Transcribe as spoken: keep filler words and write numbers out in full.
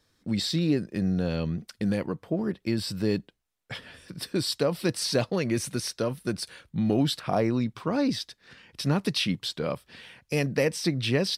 we see in in, um, in that report is that the stuff that's selling is the stuff that's most highly priced. It's not the cheap stuff. And that suggests